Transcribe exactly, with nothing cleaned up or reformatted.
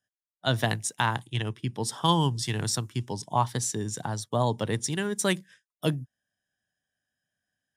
events at, you know, people's homes, you know, some people's offices as well, but it's, you know, it's like a